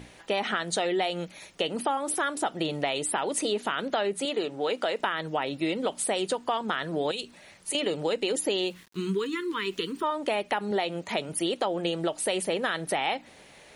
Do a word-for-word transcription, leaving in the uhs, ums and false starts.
嘅限聚令，警方三十年嚟首次反對支聯會舉辦維園六四燭光晚會。支聯會表示唔會因為警方嘅禁令停止悼念六四死難者。